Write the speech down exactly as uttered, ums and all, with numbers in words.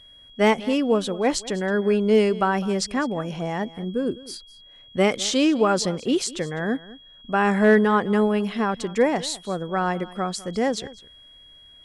That he was a Westerner we knew by his cowboy hat and boots. That she was an Easterner by her not knowing how to dress for the ride across the desert.